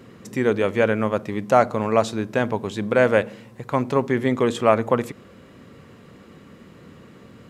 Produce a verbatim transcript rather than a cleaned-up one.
Il tiro di avviare nuove attività con un lasso di tempo così breve e con troppi vincoli sulla riqualificazione.